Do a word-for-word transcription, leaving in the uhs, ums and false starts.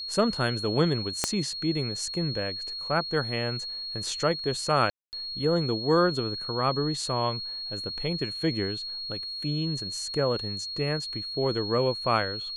Sometimes the women would cease beating the skin bags to clap their hands and strike their sides, yelling the words of the corroboree song as the painted figures, like fiends and skeletons, danced before the row of fires.